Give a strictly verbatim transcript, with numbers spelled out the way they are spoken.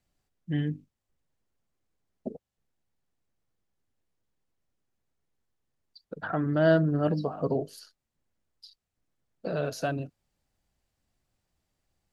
مم. الحمام من أربع حروف. آه ثانية.